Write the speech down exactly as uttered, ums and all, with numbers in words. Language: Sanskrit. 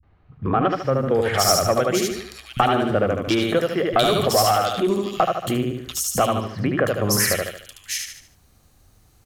मनस्सन्तोषः भवति। अनन्तरम् एकस्य अनुभवः किम् अस्ति तं स्वीकर्तुं शक्यते।